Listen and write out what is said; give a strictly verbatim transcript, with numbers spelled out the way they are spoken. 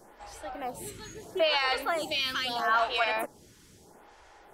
Just like a nice fan, like, find out here. What it's